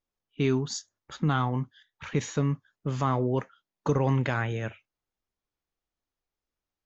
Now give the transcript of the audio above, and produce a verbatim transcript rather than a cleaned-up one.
Huws, pnawn, rhythm, fawr, grongaer.